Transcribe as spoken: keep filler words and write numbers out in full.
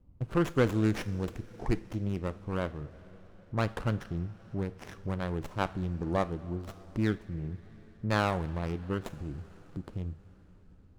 My first resolution was to quit Geneva forever. My country, which, when I was happy and beloved, was dear to me, now in my adversity became